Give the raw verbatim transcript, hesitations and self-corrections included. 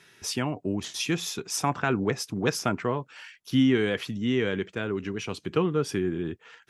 au C I U S Central West, West Central, qui est euh, affilié à l'hôpital au Jewish Hospital. Là, c'est